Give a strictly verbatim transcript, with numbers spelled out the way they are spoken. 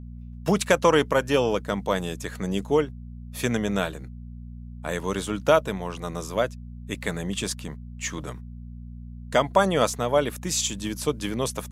Путь, который проделала компания Технониколь, феноменален, а его результаты можно назвать экономическим чудом. Компанию основали в тысяча девятьсот девяносто